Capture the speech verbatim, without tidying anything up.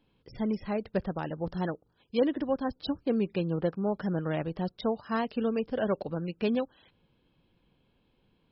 ሰኒሳይድ በተባለ ቦታ ነው። የንግድ ቦታቸው የሚገኘው ደግሞ ከመኖሪያ ቤታቸው ሀያ ኪሎ ሜትር ርቆ በሚገኘው